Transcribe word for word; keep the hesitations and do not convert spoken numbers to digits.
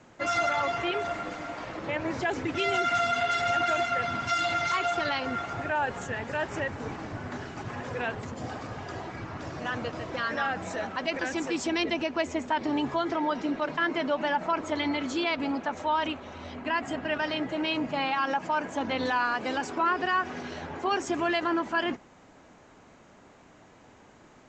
For our team, and it's just beginning and first step. Excellent. Grazie, grazie a tutti. Grazie. Grande Tatiana. Grazie. Ha detto grazie semplicemente che questo è stato un incontro molto importante dove la forza e l'energia è venuta fuori grazie prevalentemente alla forza della, della squadra. Forse volevano fare